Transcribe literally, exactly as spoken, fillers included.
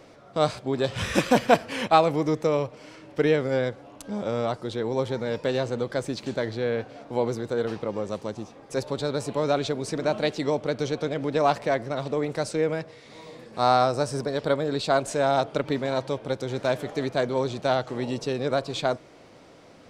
Ah, bude. Ale budú to príjemné, akože uložené peniaze do kasičky, takže vôbec mi to nerobí problém zaplatiť. Cez počas sme si povedali, že musíme dať tretí gól, pretože to nebude ľahké, ak náhodou inkasujeme. A zase sme nepremenili šance a trpíme na to, pretože tá efektivita je dôležitá, ako vidíte, nedáte šancu.